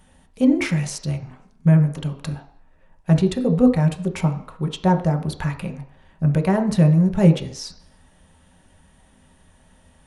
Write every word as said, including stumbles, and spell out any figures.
"Interesting," murmured the doctor, and he took a book out of the trunk which Dab-Dab was packing and began turning the pages.